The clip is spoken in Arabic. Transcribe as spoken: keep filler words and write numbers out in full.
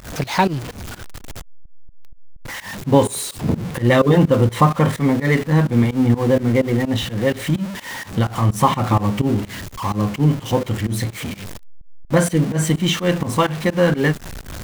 في الحل؟ بص، لو انت بتفكر في مجال الذهب بما ان هو ده المجال اللي انا شغال فيه، لا انصحك على طول على طول تحط فلوسك فيه. بس بس في شوية نصايح كده لازم